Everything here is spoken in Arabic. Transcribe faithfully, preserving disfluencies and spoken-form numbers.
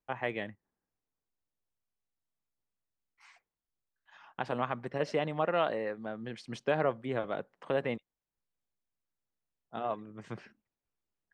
حاجة يعني. عشان ما حبيتهاش يعني مرة، آه، ما- مش مش تهرب بيها بقى تدخلها تاني. اه